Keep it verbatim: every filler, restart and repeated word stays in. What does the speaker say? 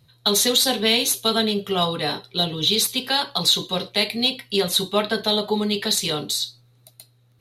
Els seus serveis poden incloure la logística, el suport tècnic i el suport de telecomunicacions.